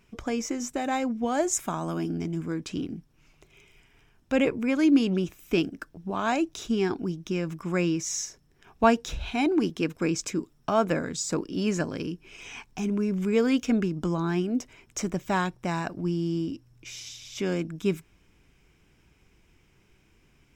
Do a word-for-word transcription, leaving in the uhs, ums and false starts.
places that I was following the new routine. But it really made me think, why can't we give grace? Why can we give grace to others so easily? And we really can be blind to the fact that we should give